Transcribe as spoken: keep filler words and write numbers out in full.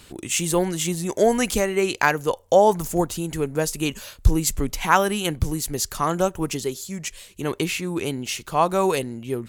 She's only she's the only candidate out of the all of the fourteen to investigate police brutality and police misconduct, which is a huge, you know, issue in Chicago and, you know,